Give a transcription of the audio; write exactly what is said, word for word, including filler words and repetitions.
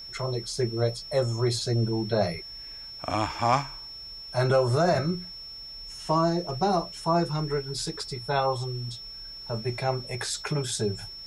electronic cigarettes every single day. Uh-huh. And of them, five, about five hundred sixty thousand have become exclusive